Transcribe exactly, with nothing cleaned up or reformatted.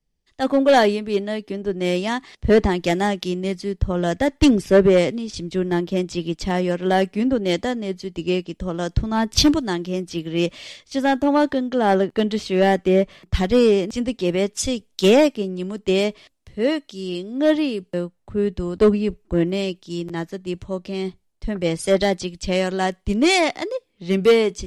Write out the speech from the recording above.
다 공부라 인비는 균도내야 표탄 견나기 내주 돌아다 띵서베 니 심주난 캔지기 차여라 균도내다 내주디게기 돌아 투나 침부난 캔지기 지자 통화 근글라 근주셔야데 다리 진드 개배치 개기 니무데 벽이 응어리 구도 독입권에기 나저디 포캔 튼베 세자직 제열라 디네 아니 림베